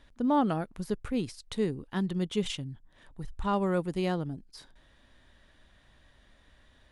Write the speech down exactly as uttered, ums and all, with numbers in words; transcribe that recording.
The monarch was a priest, too, and a magician, with power over the elements.